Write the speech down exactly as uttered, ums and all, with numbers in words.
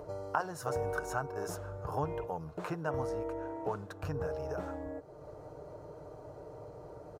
Alles, was interessant ist rund um Kindermusik und Kinderlieder.